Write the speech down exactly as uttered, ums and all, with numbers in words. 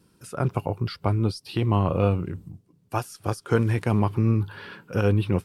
Ist einfach auch 'n spannendes Thema. Äh, was was können Hacker machen, äh, nicht nur auf